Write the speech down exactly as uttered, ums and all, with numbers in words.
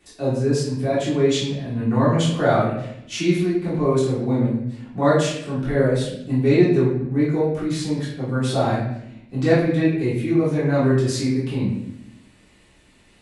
of this infatuation, an enormous crowd, chiefly composed of women, marched from Paris, invaded the regal precincts of Versailles, and deputed a few of their number to see the king.